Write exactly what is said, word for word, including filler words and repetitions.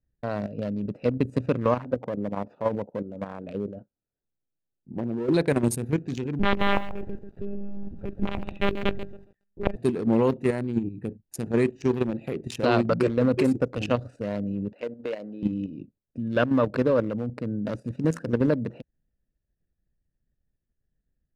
آه يعني بتحب تسافر لوحدك ولا مع أصحابك ولا مع العيلة؟ ما انا بقول لك انا ما سافرتش غير رحت الامارات، يعني كانت سفريه شغل ما لحقتش لا، قوي بكلمك اتبسط أنت يعني. كشخص، يعني بتحب يعني لما وكده، ولا ممكن أصل في ناس خلي بالك بتحب